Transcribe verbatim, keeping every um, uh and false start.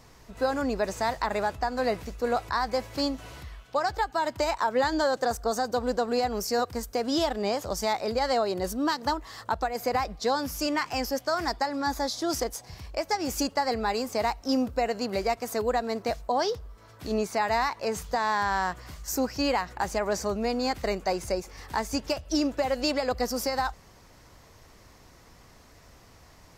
campeón universal, arrebatándole el título a The Fiend. Por otra parte, hablando de otras cosas, doble u doble u E anunció que este viernes, o sea, el día de hoy en SmackDown, aparecerá John Cena en su estado natal, Massachusetts. Esta visita del Marín será imperdible, ya que seguramente hoy iniciará esta su gira hacia WrestleMania treinta y seis. Así que imperdible lo que suceda